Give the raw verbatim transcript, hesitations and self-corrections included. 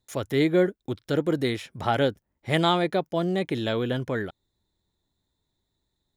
फतेहगढ, उत्तर प्रदेश, भारत हें नांव एका पोरन्या किल्ल्यावयल्यान पडलां.